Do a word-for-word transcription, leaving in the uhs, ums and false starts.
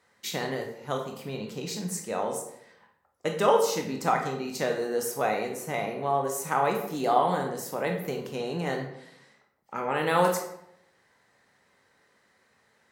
of healthy communication skills, adults should be talking to each other this way and saying, well, this is how I feel and this is what I'm thinking and I want to know what's